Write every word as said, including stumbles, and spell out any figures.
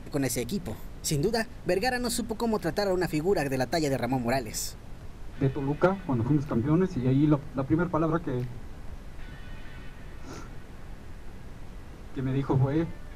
con ese equipo. Sin duda, Vergara no supo cómo tratar a una figura de la talla de Ramón Morales. De Toluca, cuando fuimos campeones, y ahí lo, la primera palabra que, que me dijo fue: